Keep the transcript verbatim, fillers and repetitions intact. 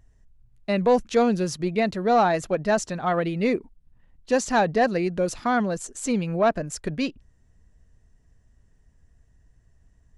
And both Joneses began to realize what Destin already knew, just how deadly those harmless-seeming weapons could be.